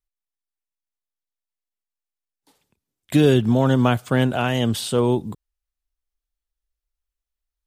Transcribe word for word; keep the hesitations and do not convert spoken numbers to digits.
Good morning, my friend. I am so